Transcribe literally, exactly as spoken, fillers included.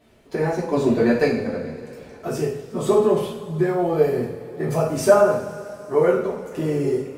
Ustedes hacen consultoría técnica también. Así es. Nosotros debo de enfatizar, Roberto, que